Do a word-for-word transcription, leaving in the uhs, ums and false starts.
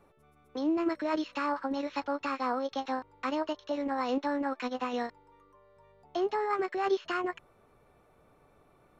みんなマクアリスターを褒めるサポーターが多いけど、あれをできてるのは遠藤のおかげだよ。遠藤はマクアリスターの